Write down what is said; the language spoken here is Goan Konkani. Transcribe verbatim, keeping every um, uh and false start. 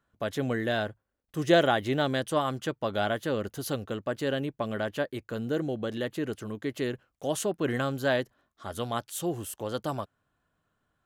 सांगपाचें म्हणल्यार, तुज्या राजिनाम्याचो आमच्या पगाराच्या अर्थसंकल्पाचेर आनी पंगडाच्या एकंदर मोबदल्याचे रचणुकेचेर कसो परिणाम जायत हाचो मातसो हुस्को जाता म्हाका.